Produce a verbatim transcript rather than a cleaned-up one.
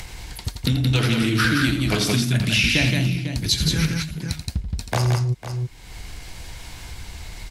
Даже не решение простых обещаний.